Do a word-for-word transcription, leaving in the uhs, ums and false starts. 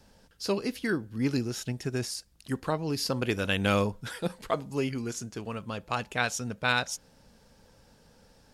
So if you're really listening to this, you're probably somebody that I know, probably who listened to one of my podcasts in the past.